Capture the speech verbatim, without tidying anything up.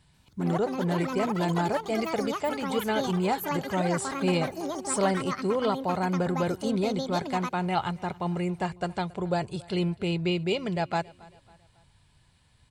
Menurut penelitian bulan Maret yang diterbitkan di jurnal ilmiah The Cryosphere. Selain itu, laporan baru-baru ini yang dikeluarkan panel antar pemerintah tentang perubahan iklim P B B mendapat